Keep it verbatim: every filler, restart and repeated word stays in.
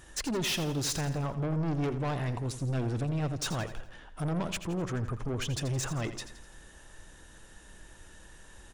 Skinner's shoulders stand out more nearly at right angles than those of any other type, and are much broader in proportion to his height.